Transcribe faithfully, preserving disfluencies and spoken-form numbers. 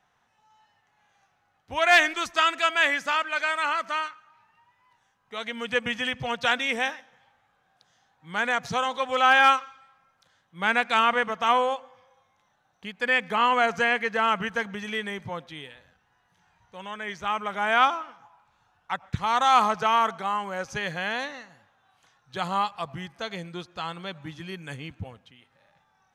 पूरे हिंदुस्तान का मैं हिसाब लगा रहा था, क्योंकि मुझे बिजली पहुंचानी है। मैंने अफसरों को बुलाया, मैंने कहा भाई बताओ कितने गांव ऐसे हैं कि जहां अभी तक बिजली नहीं पहुंची है। तो उन्होंने हिसाब लगाया, अठारह हजार गांव ऐसे हैं जहां अभी तक हिंदुस्तान में बिजली नहीं पहुंची है।